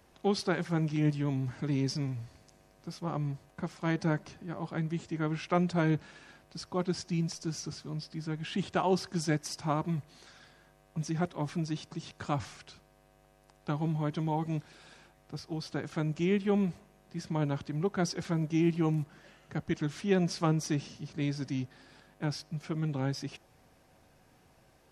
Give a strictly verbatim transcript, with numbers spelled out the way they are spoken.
Osterevangelium lesen. Das war am Karfreitag ja auch ein wichtiger Bestandteil des Gottesdienstes, dass wir uns dieser Geschichte ausgesetzt haben. Und sie hat offensichtlich Kraft. Darum heute Morgen das Osterevangelium, diesmal nach dem Lukasevangelium, Kapitel vierundzwanzig. Ich lese die ersten fünfunddreißig